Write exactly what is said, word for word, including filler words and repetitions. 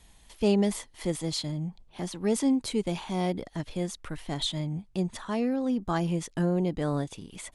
famous physician has risen to the head of his profession entirely by his own abilities,